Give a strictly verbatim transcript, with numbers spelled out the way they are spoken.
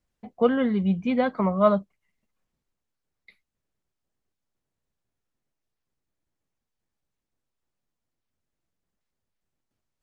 كل اللي بيديه ده كان غلط.